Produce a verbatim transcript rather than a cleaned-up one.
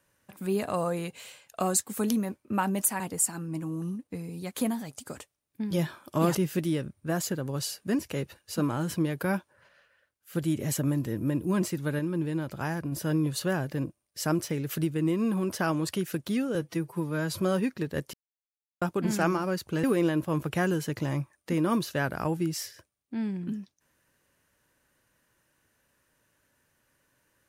ved at, øh, at skulle få lige med, mig med til at arbejde sammen med nogen, øh, jeg kender rigtig godt. Mm. Ja, og ja. Det er fordi, jeg værdsætter vores venskab så meget, som jeg gør. Fordi, altså, men, men uanset hvordan man vender og drejer den, så er den jo svær, den samtale. Fordi veninden, hun tager måske for givet, at det kunne være smadret hyggeligt, at de var på den mm. samme arbejdsplads. Det er jo en eller anden form for kærlighedserklæring. Det er enormt svært at afvise. Mm.